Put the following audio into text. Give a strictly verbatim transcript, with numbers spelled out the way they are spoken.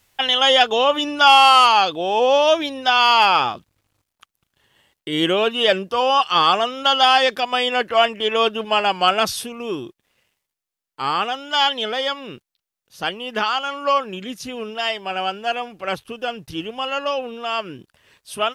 నిలయ గోవింద గోవింద. ఈరోజు ఎంతో ఆనందదాయకమైనటువంటి రోజు. మన మనస్సులు ఆనంద నిలయం సన్నిధానంలో నిలిచి ఉన్నాయి. మనమందరం ప్రస్తుతం తిరుమలలో ఉన్నాం. స్వ